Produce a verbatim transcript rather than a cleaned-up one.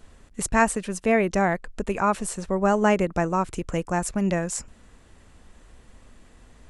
This passage was very dark, but the offices were well lighted by lofty plate-glass windows.